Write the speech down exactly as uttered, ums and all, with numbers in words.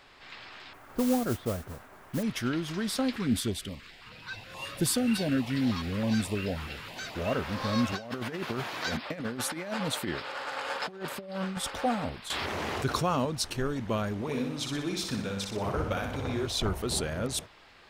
The water cycle, nature's recycling system. The sun's energy warms the water. Water becomes water vapor and enters the atmosphere, where it forms clouds. The clouds, carried by winds, release condensed water back to the Earth's surface as